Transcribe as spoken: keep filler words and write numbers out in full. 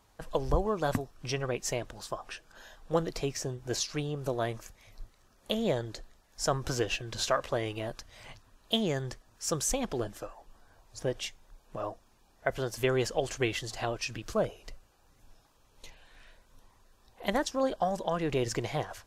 a lower level generate samples function, one that takes in the stream, the length, and some position to start playing at, and some sample info, so that, well, represents various alterations to how it should be played. And that's really all the audio data is going to have.